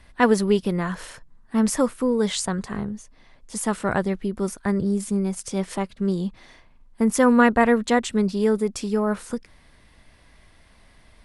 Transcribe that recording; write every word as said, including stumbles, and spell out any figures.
I was weak enough. I am so foolish sometimes to suffer other people's uneasiness to affect me, and so my better judgment yielded to your affliction.